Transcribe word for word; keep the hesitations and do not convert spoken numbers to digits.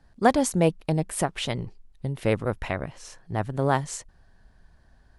Let us make an exception in favor of Paris, nevertheless.